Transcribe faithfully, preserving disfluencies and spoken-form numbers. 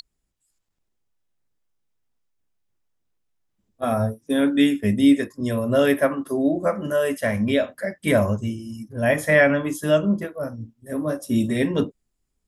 Ờ, đi phải đi được nhiều nơi thăm thú khắp nơi trải nghiệm các kiểu thì lái xe nó mới sướng, chứ còn nếu mà chỉ đến một